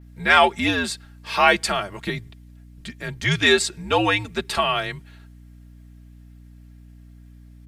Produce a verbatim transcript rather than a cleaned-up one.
Now is high time, okay? And do this knowing the time